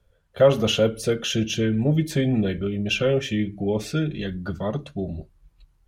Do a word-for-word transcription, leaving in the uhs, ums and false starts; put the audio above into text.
Każda szepce, krzyczy, mówi co innego i mieszają się ich głosy, jak gwar tłumu.